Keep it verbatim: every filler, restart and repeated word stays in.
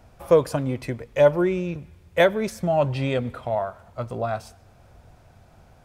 Folks on YouTube, every every small G M car of the last